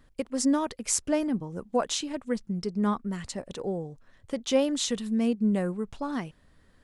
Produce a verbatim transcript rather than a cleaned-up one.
It was not explainable that what she had written did not matter at all, that James should have made no reply.